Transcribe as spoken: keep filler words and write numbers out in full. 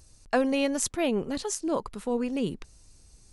Only in the spring let us look before we leap.